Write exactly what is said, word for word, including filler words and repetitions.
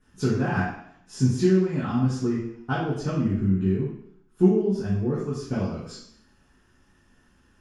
So to that, sincerely and honestly, I will tell you who do, fools and worthless fellows.